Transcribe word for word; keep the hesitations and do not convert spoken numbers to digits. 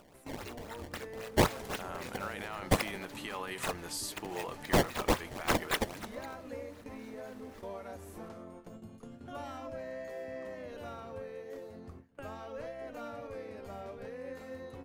Um, and right now I'm feeding the P L A from this spool up here. I've got a big bag of it.